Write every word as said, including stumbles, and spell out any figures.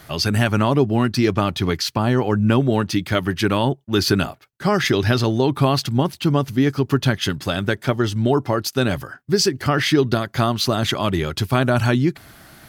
and have an auto warranty about to expire or no warranty coverage at all? Listen up. CarShield has a low-cost month-to-month vehicle protection plan that covers more parts than ever. Visit carshield dot com slash audio to find out how you